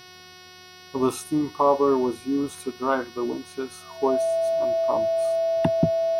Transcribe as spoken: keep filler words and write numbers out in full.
The steam power was used to drive the winches, hoists and pumps.